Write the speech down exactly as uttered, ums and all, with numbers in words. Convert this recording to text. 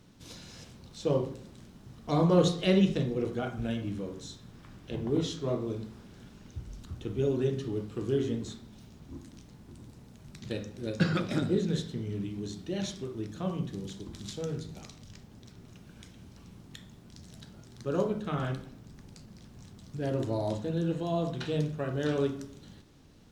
So almost anything would have gotten ninety votes, and we're struggling to build into it provisions that, that the business community was desperately coming to us with concerns about. But over time, that evolved, and it evolved again primarily